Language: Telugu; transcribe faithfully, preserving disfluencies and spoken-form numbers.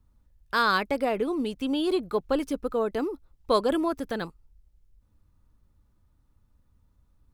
ఆ ఆటగాడు మితిమీరి గొప్పలు చెప్పుకోవటం పొగరుమోతుతనం.